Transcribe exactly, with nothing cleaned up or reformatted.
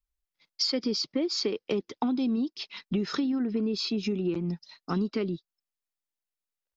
Cette espèce est endémique du Frioul-Vénétie julienne en Italie.